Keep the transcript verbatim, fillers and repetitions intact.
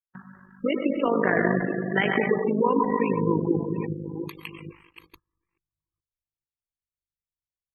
Wey fit pour garri like you go fit warm free go go.